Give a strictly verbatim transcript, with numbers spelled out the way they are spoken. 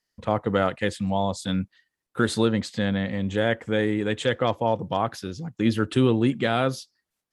talk about Cason Wallace and Chris Livingston and Jack. They they check off all the boxes. Like, these are two elite guys